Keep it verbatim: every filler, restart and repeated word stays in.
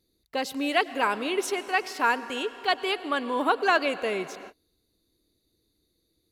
कश्मीरक ग्रामीण क्षेत्रक शान्ति कतेक मनमोहक लगैत अछि।